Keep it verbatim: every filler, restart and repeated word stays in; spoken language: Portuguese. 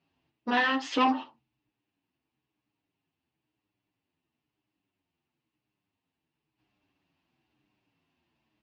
Ah, só.